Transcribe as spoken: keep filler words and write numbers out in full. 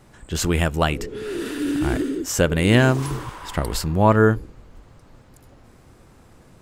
just so we have light. All right, seven A M Start with some water.